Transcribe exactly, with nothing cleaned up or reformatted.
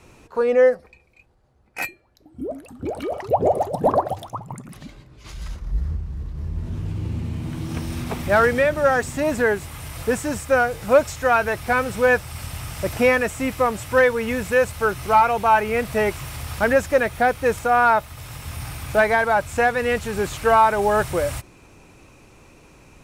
cleaner. Now remember our scissors, this is the hook straw that comes with a can of Seafoam spray. We use this for throttle body intakes. I'm just going to cut this off, so I got about seven inches of straw to work with.